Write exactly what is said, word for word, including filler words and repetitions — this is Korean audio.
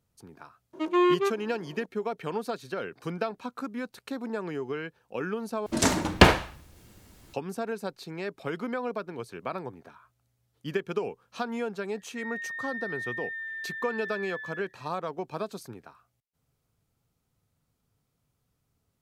이천이 년 이 대표가 변호사 시절 분당 파크뷰 특혜 분양 의혹을 언론사와 검사를 사칭해 벌금형을 받은 것을 말한 겁니다. 이 대표도 한 위원장의 취임을 축하한다면서도 집권 여당의 역할을 다하라고 받아쳤습니다.